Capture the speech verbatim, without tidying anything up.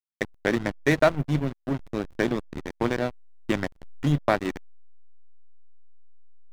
experimenté tan vivo impulso de celos y de cólera, que me sentí pálido.